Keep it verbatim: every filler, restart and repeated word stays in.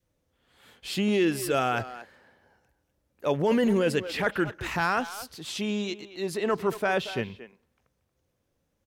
She is uh, a woman who has a checkered past. She is in a profession